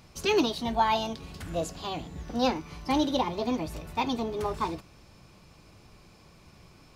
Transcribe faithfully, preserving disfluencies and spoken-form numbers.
Extermination of y in this pairing. Yeah, so I need to get additive inverses. That means I need to multiply with